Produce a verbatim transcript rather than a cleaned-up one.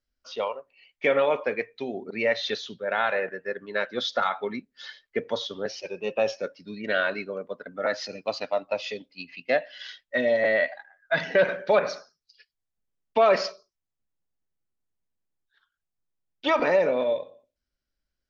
che una volta che tu riesci a superare determinati ostacoli, che possono essere dei test attitudinali, come potrebbero essere cose fantascientifiche, eh, poi, poi più o meno